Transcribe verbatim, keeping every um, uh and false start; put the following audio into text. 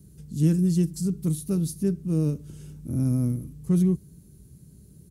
жеріне жеткізіп дұрыстап істеп көзге